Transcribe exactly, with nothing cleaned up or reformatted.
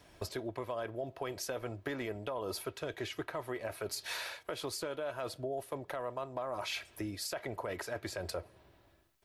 It will provide one point seven billion dollars for Turkish recovery efforts. Rachel Sturder has more from Kahramanmaraş, the second quake's epicenter.